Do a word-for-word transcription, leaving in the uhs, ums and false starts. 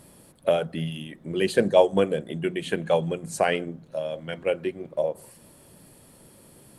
uh, the Malaysian government and Indonesian government signed a memorandum of